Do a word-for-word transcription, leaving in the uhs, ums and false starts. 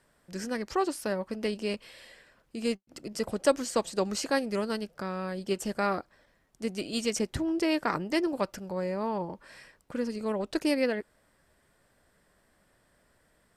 느슨하게 풀어줬어요. 근데 이게 이게 이제 걷잡을 수 없이 너무 시간이 늘어나니까 이게 제가 이제 이제 제 통제가 안 되는 것 같은 거예요. 그래서 이걸 어떻게 해야 될,